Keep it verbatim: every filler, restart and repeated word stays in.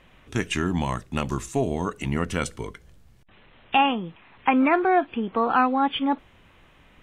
Picture marked number four in your test book. A. A number of people are watching a